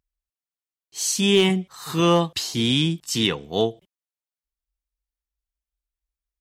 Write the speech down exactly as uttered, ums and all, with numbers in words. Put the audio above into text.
先喝啤酒。